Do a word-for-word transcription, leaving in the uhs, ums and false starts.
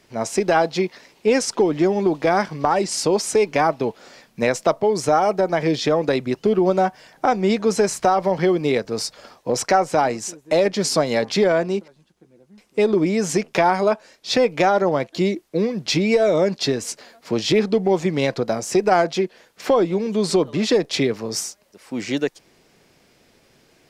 Na cidade, escolheu um lugar mais sossegado. Nesta pousada, na região da Ibituruna, amigos estavam reunidos. Os casais Edson e Adiane, Heloísa e Carla chegaram aqui um dia antes. Fugir do movimento da cidade foi um dos objetivos. Fugir daqui.